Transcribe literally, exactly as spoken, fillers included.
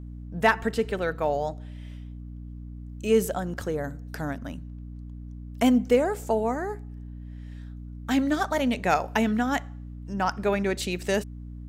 that particular goal is unclear currently. And therefore, I'm not letting it go. I am not not going to achieve this.